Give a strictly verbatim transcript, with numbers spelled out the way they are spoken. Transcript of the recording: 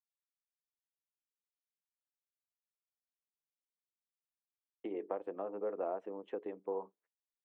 Sí, parce, no, es verdad, hace mucho tiempo.